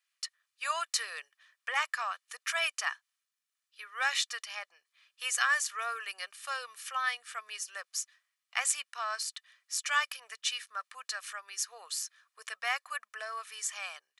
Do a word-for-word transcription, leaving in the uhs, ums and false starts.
Your turn, Blackheart the traitor." He rushed at Haddon, his eyes rolling and foam flying from his lips, as he passed, striking the chief Maputa from his horse with a backward blow of his hand.